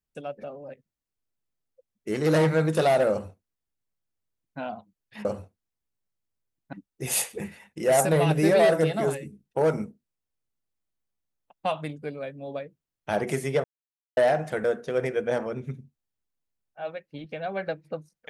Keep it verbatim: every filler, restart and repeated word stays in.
चलाता हूँ भाई। डेली लाइफ में भी चला रहे हो? हाँ। तो ये इससे आपने हिंट दी बातें है भी और होती है ना कंफ्यूज? भाई। फोन? हाँ बिल्कुल भाई, मोबाइल। हर किसी के यार, छोटे बच्चों को नहीं देते हैं फोन। अबे ठीक है ना, बट अब तो